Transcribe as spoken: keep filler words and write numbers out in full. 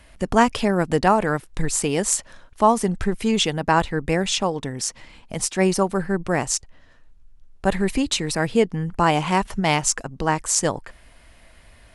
The black hair of the daughter of Perseus falls in profusion about her bare shoulders and strays over her breast, but her features are hidden by a half mask of black silk.